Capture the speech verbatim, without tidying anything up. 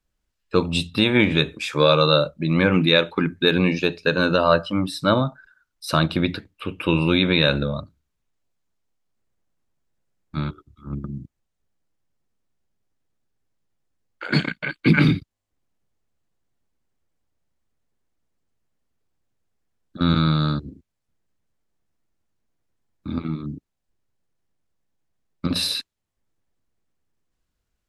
Çok ciddi bir ücretmiş bu arada. Bilmiyorum diğer kulüplerin ücretlerine de hakim misin ama sanki bir tık tu- tuzlu gibi geldi bana. Hı. Hmm. Hmm.